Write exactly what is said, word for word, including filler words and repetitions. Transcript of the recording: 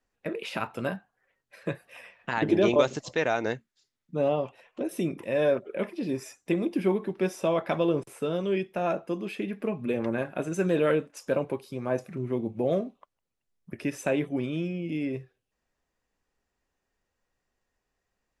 É meio chato, né? Ah, Eu queria ninguém falar. gosta de esperar, né? Não, mas assim, é é o que eu te disse, tem muito jogo que o pessoal acaba lançando e tá todo cheio de problema, né. Às vezes é melhor esperar um pouquinho mais por um jogo bom, do que sair ruim e